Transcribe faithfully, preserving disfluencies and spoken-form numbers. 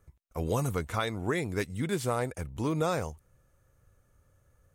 A one-of-a-kind ring that you design at Blue Nile.